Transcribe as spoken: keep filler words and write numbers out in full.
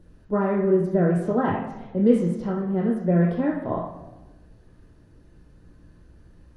Briarwood is very select, and Missus Tellingham is very careful.